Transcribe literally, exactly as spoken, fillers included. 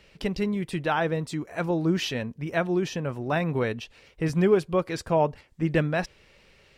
continue to dive into evolution, the evolution of language. His newest book is called The Domestic